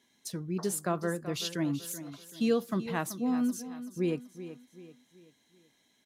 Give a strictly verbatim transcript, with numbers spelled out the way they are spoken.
to rediscover their strengths, heal from past wounds, re-